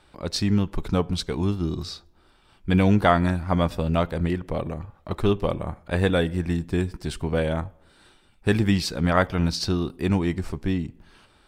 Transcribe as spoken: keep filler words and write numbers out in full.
og teamet på Knuppen skal udvides. Men nogle gange har man fået nok af melboller, og kødboller er heller ikke lige det, det skulle være. Heldigvis er miraklernes tid endnu ikke forbi,